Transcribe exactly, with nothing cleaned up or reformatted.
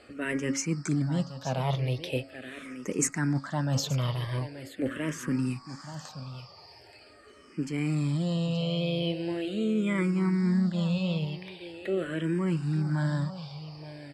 जब से दिल में करार नइखे। तो इसका मुखरा मैं सुना रहा हूँ, मुखरा सुनिए। मुखरा सुनिए। जय मैया अम्बे तोहर महिमा